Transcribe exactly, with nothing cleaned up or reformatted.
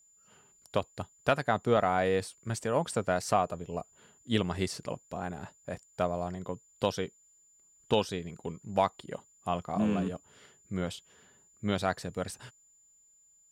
Totta. Tätäkään pyörää ei edes, mä en tiedä, onko tätä edes saatavilla ilman hissitolppaa enää, että tavallaan niin kuin tosi, tosi niin kuin vakio alkaa mm. olla jo myös, myös X C-pyörissä.